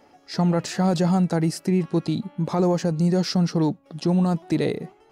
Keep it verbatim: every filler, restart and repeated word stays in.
সম্রাট শাহজাহান তার স্ত্রীর প্রতি ভালোবাসার নিদর্শন স্বরূপ যমুনার তীরে